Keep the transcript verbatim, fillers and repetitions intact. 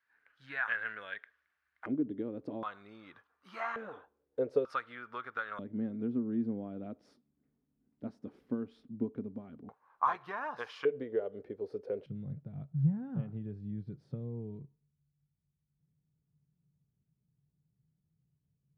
Yeah. And him be like, I'm good to go. That's all I need. Yeah. And so it's like you look at that and you're like, man, there's a reason why that's that's the first book of the Bible. I guess. It should be grabbing people's attention like that. Yeah. And he just used it so